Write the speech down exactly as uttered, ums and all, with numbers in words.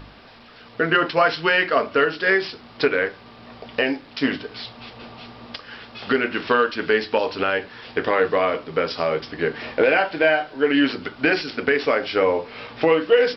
We're going to do it twice a week on Thursdays, today, and Tuesdays. I'm going to defer to baseball tonight. They probably brought the best highlights of the game. And then after that, we're going to use, the, this is the baseline show for the greatest